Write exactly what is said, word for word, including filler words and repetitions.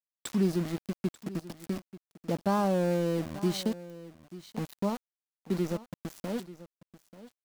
tous les objectifs que tous les objectifs. Il n'y a pas euh, d'échec en soi, que des apprentissages.